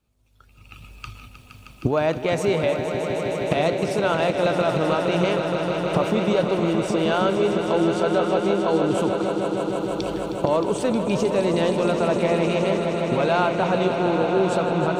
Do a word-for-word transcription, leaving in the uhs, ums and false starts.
वो आयत कैसे है? आयत इस तरह है कि अल्लाह ताला फरमाते हैं फफिदियतुम मिन सियामिन औ सदक़तिन औ नुसुक, और उससे भी पीछे चले जाएं तो अल्लाह ताला कह रहे हैं वला तहलिकू रुऊसकुम